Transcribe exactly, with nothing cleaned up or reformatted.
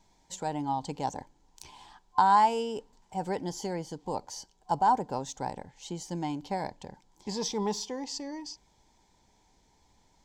ghostwriting altogether. I have written a series of books about a ghostwriter. She's the main character. Is this your mystery series?